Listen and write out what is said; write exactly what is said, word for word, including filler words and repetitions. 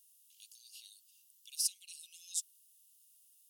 I can go here, but if somebody who knows...